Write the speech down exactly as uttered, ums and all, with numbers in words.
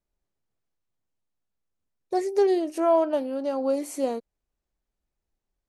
但是这里就让我感觉有点危险。